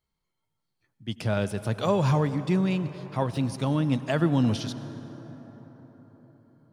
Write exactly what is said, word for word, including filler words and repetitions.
Because it's like, oh, how are you doing? How are things going? And everyone was just